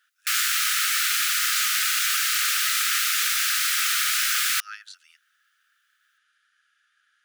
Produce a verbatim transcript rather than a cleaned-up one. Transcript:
lives of the